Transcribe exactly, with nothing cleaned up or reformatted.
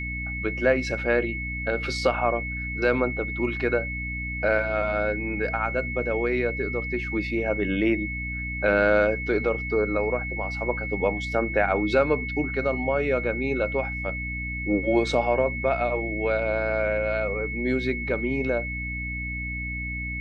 بتلاقي سفاري في الصحراء زي ما انت بتقول كده. آه، قعدات بدوية تقدر تشوي فيها بالليل. آه، تقدر ت... لو رحت مع اصحابك هتبقى مستمتع، وزي ما بتقول كده المية جميلة تحفة، وسهرات بقى وميوزك جميلة.